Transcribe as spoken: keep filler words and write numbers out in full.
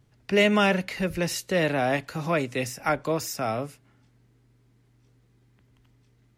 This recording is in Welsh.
Ble mae'r cyfleusterau cyhoeddus agosaf?